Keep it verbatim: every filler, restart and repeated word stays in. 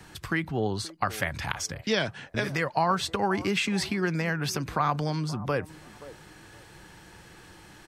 prequels are fantastic. Yeah. And there are story issues here and there. There's some problems, but